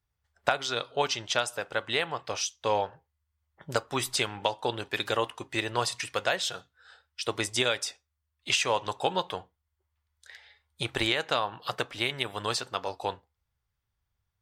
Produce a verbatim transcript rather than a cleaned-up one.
Также очень частая проблема то, что, допустим, балконную перегородку переносят чуть подальше, чтобы сделать еще одну комнату, и при этом отопление выносят на балкон.